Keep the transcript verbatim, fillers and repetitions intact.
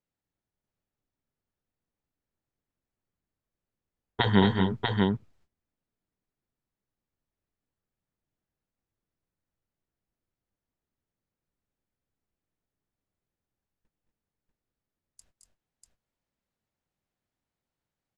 Hı hı hı hı. Hı.